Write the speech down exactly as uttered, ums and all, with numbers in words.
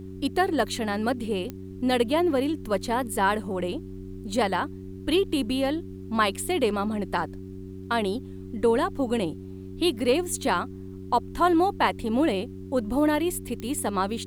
इतर लक्षणांमध्ये नडग्यांवरील त्वचा जाड होणे, ज्याला प्रीटिबियल मायक्सेडेमा म्हणतात, आणि डोळा फुगणे ही ग्रेव्हजच्या ऑप्थाल्मोपॅथीमुळे उद्भवणारी स्थिती समाविष्ट